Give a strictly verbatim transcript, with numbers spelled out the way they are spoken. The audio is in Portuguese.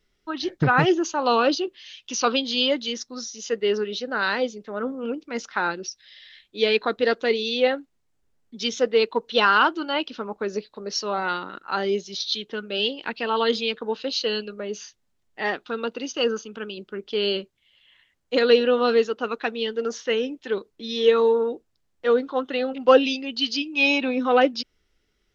de trás dessa loja, que só vendia discos e C Ds originais, então eram muito mais caros. E aí, com a pirataria de C D copiado, né, que foi uma coisa que começou a, a existir também, aquela lojinha acabou fechando, mas é, foi uma tristeza, assim, pra mim, porque eu lembro uma vez eu tava caminhando no centro e eu, eu encontrei um bolinho de dinheiro enroladinho